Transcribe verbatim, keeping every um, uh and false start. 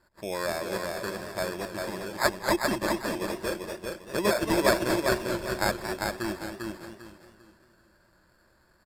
for uh, I looked at it. I, I think it's a little bit. It looked to me like it was at, at, at